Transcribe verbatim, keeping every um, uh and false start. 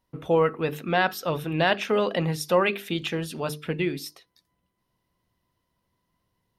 A report with maps of natural and historic features was produced.